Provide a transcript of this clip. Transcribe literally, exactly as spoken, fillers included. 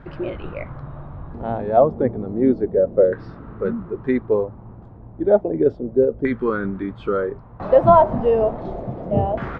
the community here. Uh, yeah, I was thinking the music at first, but the people, you definitely get some good people in Detroit. There's a lot to do, yeah.